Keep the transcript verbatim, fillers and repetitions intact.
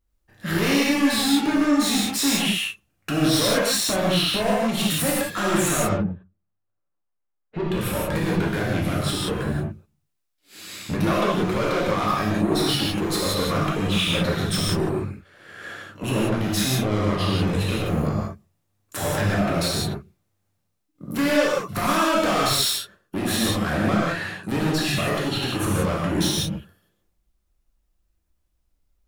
Regel siebenundsiebzig. Du sollst beim Sport nicht wetteifern. Hinter Frau Pelle begann die Wand zu drücken. Mit lautem Gepolter brach ein großes Stück Putz aus der Wand und schmetterte zu Boden. So ein Medizinbeuer war schon nicht darüber. Frau Pelle erblaßte. »Wer war das?« rief sie noch einmal, während sich weitere Stücke von der Wand lösten.